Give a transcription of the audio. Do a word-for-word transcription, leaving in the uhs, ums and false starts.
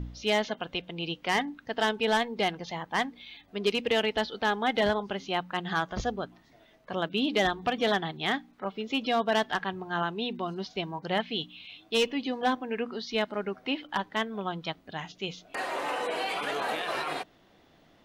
usia seperti pendidikan, keterampilan, dan kesehatan menjadi prioritas utama dalam mempersiapkan hal tersebut. Terlebih dalam perjalanannya, Provinsi Jawa Barat akan mengalami bonus demografi, yaitu jumlah penduduk usia produktif akan melonjak drastis.